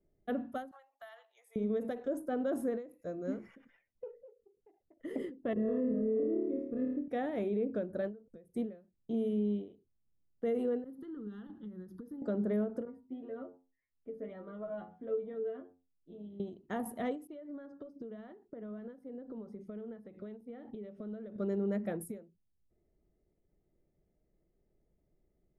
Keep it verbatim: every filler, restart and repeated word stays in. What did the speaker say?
dar paz mental y sí, me está costando hacer esto, ¿no? Pero es práctica e ir encontrando tu estilo. Y te digo, en este lugar, eh, después encontré otro estilo que se llamaba Flow Yoga. Y as- ahí sí es más postural, pero van haciendo como si fuera una secuencia y de fondo le ponen una canción.